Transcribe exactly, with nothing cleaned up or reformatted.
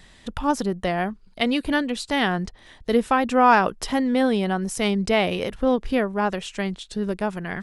deposited there, and you can understand that if I draw out ten million on the same day, it will appear rather strange to the governor.